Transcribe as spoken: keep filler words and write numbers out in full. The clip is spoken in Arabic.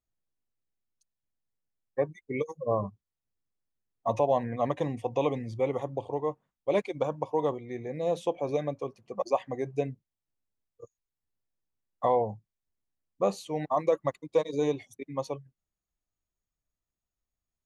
الحاجات دي كلها. اه طبعا من الاماكن المفضله بالنسبه لي، بحب اخرجها. ولكن بحب اخرجها بالليل، لان هي الصبح زي ما انت قلت بتبقى زحمه جدا. اه. بس وعندك مكان تاني زي الحسين مثلا.